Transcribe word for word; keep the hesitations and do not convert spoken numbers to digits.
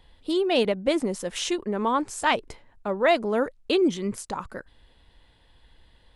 He made a business of shooting 'em on sight, a reg'lar Injun stalker.